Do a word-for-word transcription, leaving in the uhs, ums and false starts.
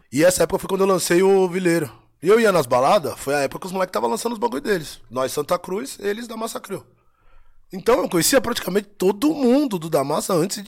E essa época foi quando eu lancei o Vileiro. E eu ia nas baladas, foi a época que os moleques estavam lançando os bagulho deles. Nós Santa Cruz, eles da Massa Crew. Então eu conhecia praticamente todo mundo do Da Massa antes